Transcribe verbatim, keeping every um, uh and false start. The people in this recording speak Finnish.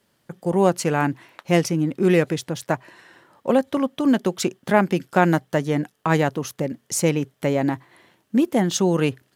Markku Ruotsilään Helsingin yliopistosta. Olet tullut tunnetuksi Trumpin kannattajien ajatusten selittäjänä. Miten suuri